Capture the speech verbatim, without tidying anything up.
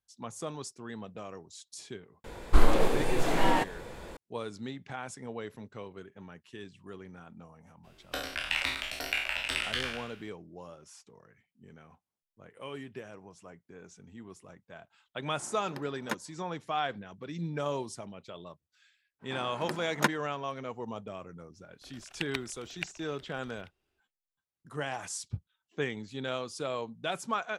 my son was three, my daughter was two. The biggest fear was me passing away from COVID and my kids really not knowing how much I loved them. I didn't want to be a was story, you know, like, oh, your dad was like this and he was like that. Like my son really knows. He's only five now, but he knows how much I love him. You know, hopefully I can be around long enough where my daughter knows that. She's two, so she's still trying to grasp things, you know. So that's my,